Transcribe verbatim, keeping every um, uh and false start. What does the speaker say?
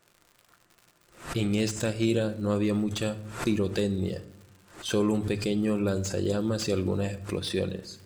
En esta gira no había mucha pirotecnia, solo un pequeño lanzallamas y algunas explosiones.